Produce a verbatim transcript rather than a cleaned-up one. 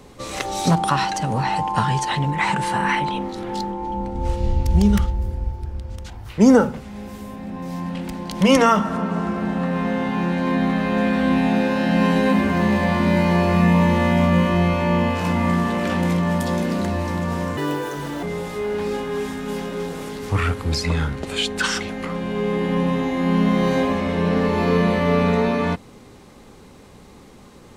ما بقى حتى واحد باغي يطحن من الحرفه حليم. مينا مينا مينا ورك مزيان باش تخلق.